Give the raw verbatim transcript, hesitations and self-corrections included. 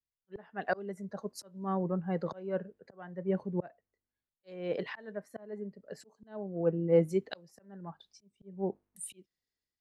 اللحمة الأول لازم تاخد صدمة ولونها يتغيّر، طبعًا ده بياخد وقت. آآ الحلة نفْسها لازم تبقى سخنة والزيت أو السمنة اللي محطوطين فيه في